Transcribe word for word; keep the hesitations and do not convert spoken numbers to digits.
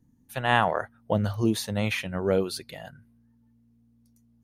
an hour when the hallucination arose again.